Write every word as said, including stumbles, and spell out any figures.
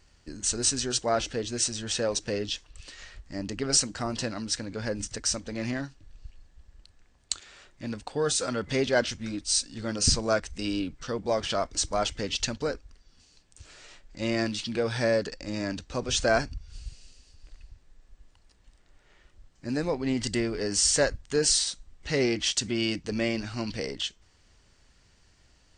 So this is your splash page, this is your sales page, and to give us some content, I'm just going to go ahead and stick something in here. And of course, under page attributes, you're going to select the ProBlogShop splash page template, and you can go ahead and publish that. And then what we need to do is set this page to be the main home page.